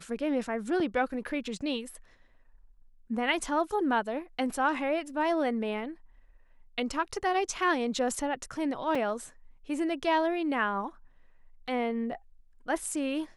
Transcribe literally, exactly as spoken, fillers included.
forgive me if I've really broken a creature's knees. Then I telephoned Mother and saw Harriet's violin man and talked to that Italian Joe set out to clean the oils. He's in the gallery now. And let's see,